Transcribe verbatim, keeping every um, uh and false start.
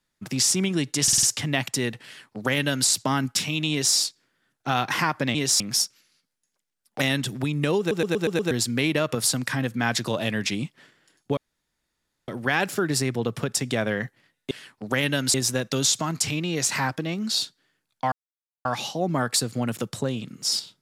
these seemingly disconnected, random, spontaneous uh, happenings. And we know that there is made up of some kind of magical energy. What Radford is able to put together random is that those spontaneous happenings are, are hallmarks of one of the planes.